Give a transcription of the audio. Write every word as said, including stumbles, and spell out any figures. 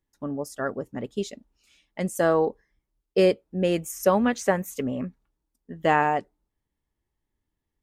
when we'll start with medication. And so it made so much sense to me that